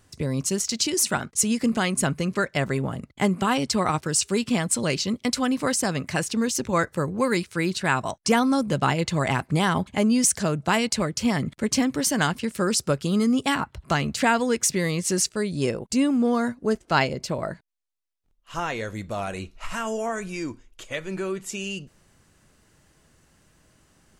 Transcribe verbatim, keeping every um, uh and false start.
experiences to choose from, so you can find something for everyone. And Viator offers free cancellation and twenty-four seven customer support for worry-free travel. Download the Viator app now and use code Viator ten for ten percent off your first booking in the app. Find travel experiences for you. Do more with Viator. Hi, everybody. How are you? Kevin Goatee.